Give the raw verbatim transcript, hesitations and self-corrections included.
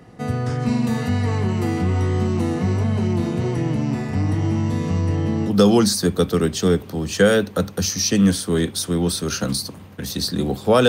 Удовольствие, которое человек получает от ощущения своей, своего совершенства. То есть, если его хвалят,